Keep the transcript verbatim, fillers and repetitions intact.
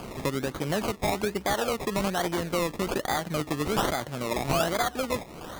तो देखिए मैं सकता हूँ कि पैरेलल से मैंने हमारे गेम को फिर से आठ नौ की वजह स्टार्ट होने वाला है। अगर आप लोग